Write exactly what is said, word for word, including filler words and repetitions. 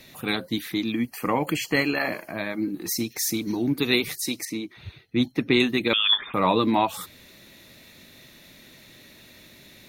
relativ viele Leute Fragen stellen, ähm, sei es im Unterricht, sei es in Weiterbildungen, vor allem auch